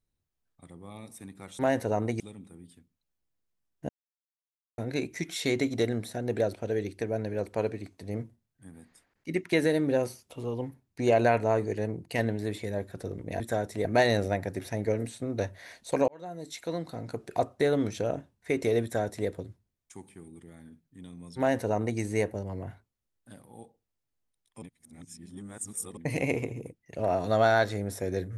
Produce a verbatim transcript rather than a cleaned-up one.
Araba seni Manitadan da git. karşılarım tabii ki. Kanka iki üç şeyde gidelim. Sen de biraz para biriktir. Ben de biraz para biriktireyim. Evet. Gidip gezelim biraz tozalım. Bir yerler daha görelim. Kendimize bir şeyler katalım. Yani bir tatil yani. Ben en azından katayım. Sen görmüşsün de. Sonra oradan da çıkalım kanka. Atlayalım uçağa. Fethiye'de bir tatil yapalım. Çok iyi olur yani. İnanılmaz olur. Manitadan da gizli yapalım ama. E, o o bilmez sorun değil. Ona ben her şeyimi söylerim.